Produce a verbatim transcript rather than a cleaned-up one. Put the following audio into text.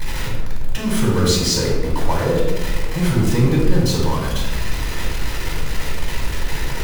Do for mercy's sake be quiet. Everything depends upon it.